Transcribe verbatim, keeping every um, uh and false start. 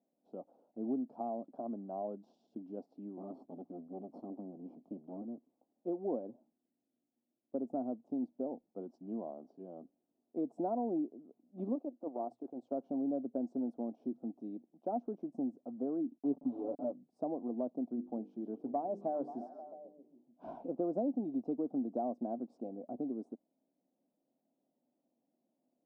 So, I mean, wouldn't co common knowledge suggest to you, Russ, that if you're good at something, that you should keep doing it? It would, but it's not how the team's built. But it's nuance, yeah. It's not only, you look at the roster construction, we know that Ben Simmons won't shoot from deep. Josh Richardson's a very iffy, uh, somewhat reluctant three-point shooter. Tobias Harris is, if there was anything you could take away from the Dallas Mavericks game, I think it was the